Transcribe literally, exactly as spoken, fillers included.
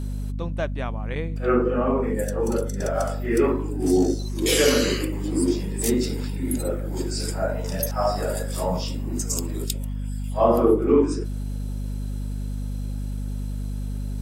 သုံးသပ်ပြပါတယ်အဲ့တော့ကျွန်တော်တို့အနေနဲ့သုံးသပ်ပြတာဒီလိုကိုဒီကနေ့ဒီချင်းဒီချင်းဒီလိုစကားအနေနဲ့ထားပြတဲ့တောင်းရှိကိုကျွန်တော်တို့ပြောအောင်ဆိုဒီလို